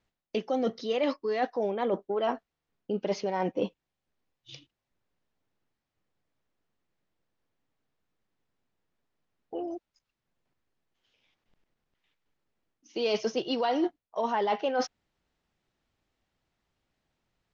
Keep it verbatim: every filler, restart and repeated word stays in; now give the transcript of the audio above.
Él cuando quiere juega con una locura impresionante. Sí, eso sí, igual, ojalá que no